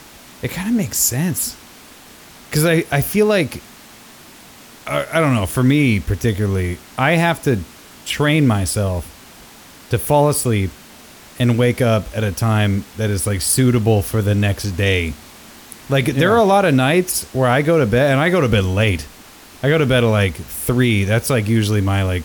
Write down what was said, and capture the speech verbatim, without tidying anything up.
It kind of makes sense. Because I, I feel like, I, I don't know, for me particularly, I have to train myself to fall asleep and wake up at a time that is like suitable for the next day. Like yeah. there are a lot of nights where I go to bed, and I go to bed late. I go to bed at like three. That's like usually my like